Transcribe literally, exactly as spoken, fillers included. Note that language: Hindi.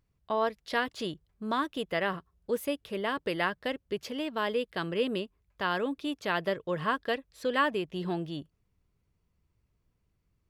और चाची, माँ की तरह, उसे खिला पिलाकर पिछले वाले कमरे में तारों की चादर उढ़ाकर सुला देती होंगी।